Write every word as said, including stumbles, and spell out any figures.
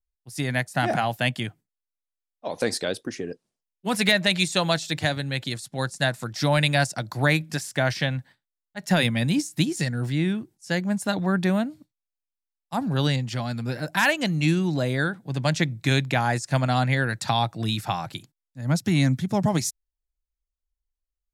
We'll see you next time, yeah. pal. Thank you. Oh, thanks, guys. Appreciate it. Once again, thank you so much to Kevin Mickey of Sportsnet for joining us. A great discussion. I tell you, man, these these interview segments that we're doing, I'm really enjoying them. Adding a new layer with a bunch of good guys coming on here to talk Leaf hockey. It must be, and people are probably